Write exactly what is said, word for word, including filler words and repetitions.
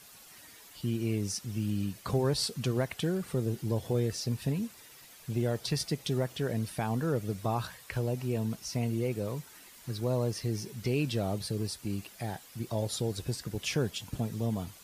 He is the chorus director for the La Jolla Symphony, the artistic director and founder of the Bach Collegium San Diego, as well as his day job, so to speak, at the All Souls Episcopal Church in Point Loma.